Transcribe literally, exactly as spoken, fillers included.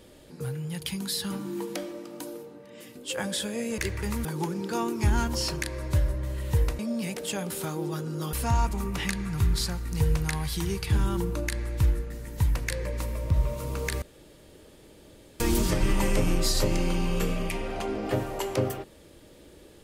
明日傾心，像水亦變來換個眼神，影亦像浮雲來花般輕弄，十年內已襟。